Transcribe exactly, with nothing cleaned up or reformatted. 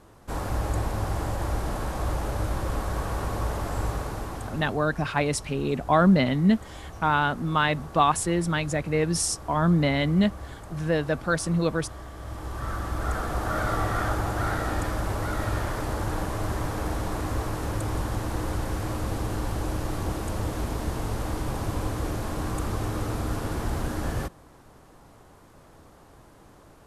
Network, the highest paid are men. Uh, my bosses, my executives are men. The the person who ever